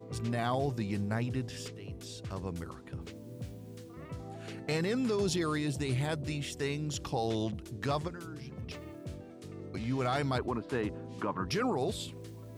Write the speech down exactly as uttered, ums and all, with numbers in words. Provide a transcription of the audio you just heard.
is now the United States of America. And in those areas, they had these things called governors. You and I might want to say governor generals,